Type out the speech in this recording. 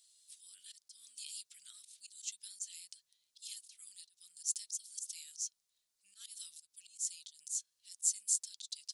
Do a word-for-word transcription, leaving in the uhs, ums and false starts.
Paul had torn the apron off Widow Chupin's head. He had thrown it upon the steps of the stairs. Neither of the police agents had since touched it.